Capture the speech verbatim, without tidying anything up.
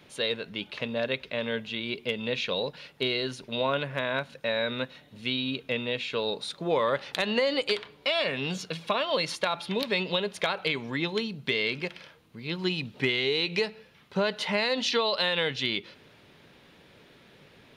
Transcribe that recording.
say that the kinetic energy initial is one half m v initial square, and then it ends, it finally stops moving when it's got a really big, really big potential energy.